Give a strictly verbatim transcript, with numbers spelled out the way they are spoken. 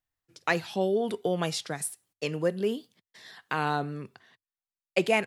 I hold all my stress inwardly. Um, again,